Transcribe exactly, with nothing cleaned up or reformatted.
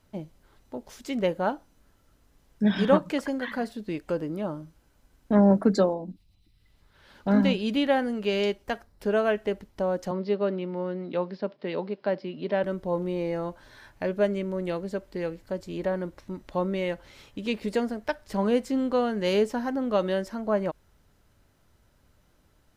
네. 뭐 굳이 내가 이렇게 생각할 수도 있거든요. 어, 그죠. 근데 아, 일이라는 게 딱 들어갈 때부터 정직원님은 여기서부터 여기까지 일하는 범위예요. 알바님은 여기서부터 여기까지 일하는 부- 범위예요. 이게 규정상 딱 정해진 거 내에서 하는 거면 상관이